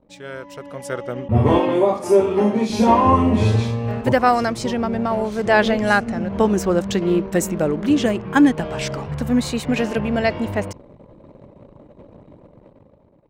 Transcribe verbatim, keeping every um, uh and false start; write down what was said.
Przed koncertem. Wydawało nam się, że mamy mało wydarzeń latem. Pomysłodawczyni festiwalu Bliżej, Aneta Paszko. To wymyśliliśmy, że zrobimy letni festiwal.